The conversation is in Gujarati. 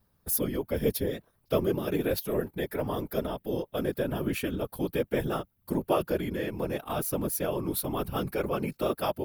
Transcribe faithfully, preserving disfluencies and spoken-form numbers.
સોયો કહે છે, તમે મારી રેસ્ટોરન્ટને ક્રમાંકન આપો અને તેના વિશે લખો તે પહેલાં કૃપા કરીને મને આ સમસ્યાઓનું સમાધાન કરવાની તક આપો.